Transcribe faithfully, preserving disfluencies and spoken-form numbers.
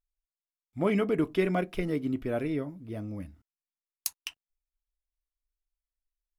Moi nobedo ker mar Kenya higni piero ariyo gi ang'wen.